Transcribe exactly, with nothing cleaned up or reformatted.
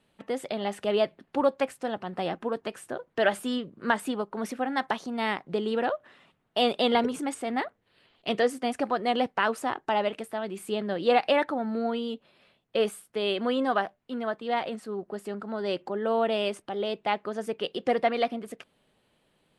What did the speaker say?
en las que había puro texto en la pantalla, puro texto, pero así masivo, como si fuera una página de libro en, en la misma escena. Entonces tenías que ponerle pausa para ver qué estaba diciendo. Y era, era como muy, este, muy innova- innovativa en su cuestión como de colores, paleta, cosas de que, y- pero también la gente se